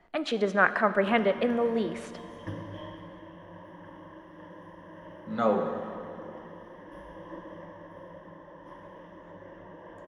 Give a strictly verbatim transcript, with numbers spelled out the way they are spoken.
and she does not comprehend it in the least. No.